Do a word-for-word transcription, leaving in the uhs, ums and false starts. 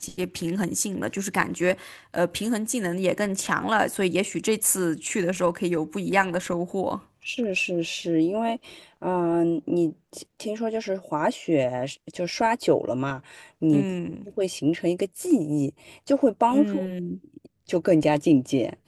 些平衡性了，就是感觉呃平衡技能也更强了，所以也许这次去的时候可以有不一样的收获。是是是，因为，嗯、你听听说就是滑雪是就刷久了嘛，你嗯会形成一个记忆，就会帮助嗯。你就更加进阶。